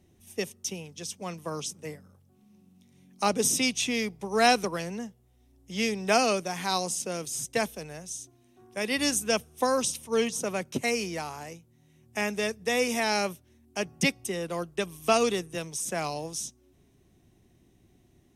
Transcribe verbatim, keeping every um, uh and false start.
fifteen, just one verse there. I beseech you, brethren, you know the house of Stephanas, that it is the first fruits of Achaia, and that they have addicted or devoted themselves